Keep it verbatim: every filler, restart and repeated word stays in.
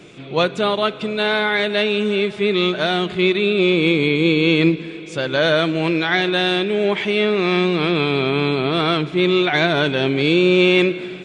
وتركنا عليه في الآخرين سلام على نوح في العالمين